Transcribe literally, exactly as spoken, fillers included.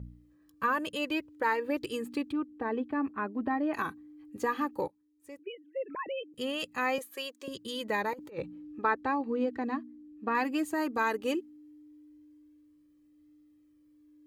ᱟᱱᱮᱰᱮᱰ private institute ᱛᱟᱞᱤᱠᱟᱢ ᱟᱹᱜᱩ ᱫᱟᱲᱮᱭᱟᱜᱼᱟ ᱡᱟᱦᱟᱸᱠᱚ ᱥᱮᱪᱮᱫ ᱥᱮᱨᱢᱟᱨᱮ ᱮ ᱟᱭ ᱥᱤ ᱴᱤ ᱤ ᱫᱟᱨᱟᱭᱛᱮ ᱵᱟᱛᱟᱣ ᱦᱩᱭ ᱟᱠᱟᱱᱟ ᱵᱟᱨᱜᱮᱥᱟᱭ ᱵᱟᱨᱜᱮᱞ